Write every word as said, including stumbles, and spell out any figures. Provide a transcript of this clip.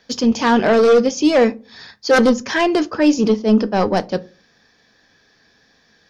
in town earlier this year, so it is kind of crazy to think about what took